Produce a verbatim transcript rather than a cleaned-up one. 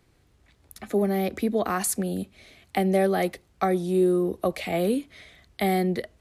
for when I people ask me and they're like, are you okay? And